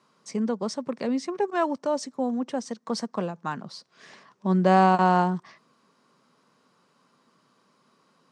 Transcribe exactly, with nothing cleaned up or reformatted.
haciendo cosas, porque a mí siempre me ha gustado así como mucho hacer cosas con las manos. Onda,